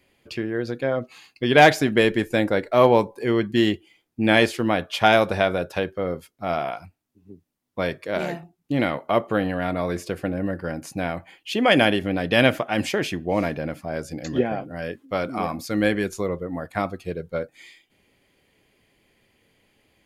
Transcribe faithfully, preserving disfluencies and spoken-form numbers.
two years ago. We could actually maybe think like, oh, well, it would be nice for my child to have that type of uh, like, uh, yeah. you know, upbringing around all these different immigrants. Now, she might not even identify. I'm sure she won't identify as an immigrant, yeah. right? But yeah. um, so maybe it's a little bit more complicated. But